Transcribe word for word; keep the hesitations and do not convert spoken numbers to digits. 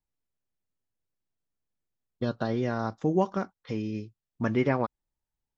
Giờ tại à, Phú Quốc á thì mình đi ra ngoài